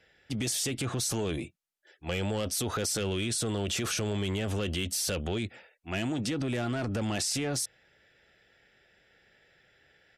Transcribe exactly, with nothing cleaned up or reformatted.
И без всяких условий. Моему отцу Хосе Луису, научившему меня владеть собой, моему деду Леонардо Масиас,